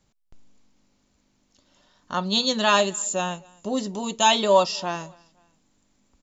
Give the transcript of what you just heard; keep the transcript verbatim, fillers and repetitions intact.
а мне не нравится пусть будет алеша